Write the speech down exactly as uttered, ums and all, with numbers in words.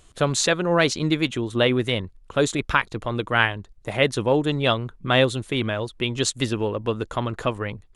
Some seven or eight individuals lay within, closely packed upon the ground, the heads of old and young, males and females, being just visible above the common covering.